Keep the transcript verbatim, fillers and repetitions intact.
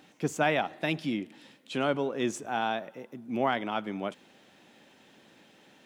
Kaseya, thank you. Chernobyl is, uh, Morag and I have been watching.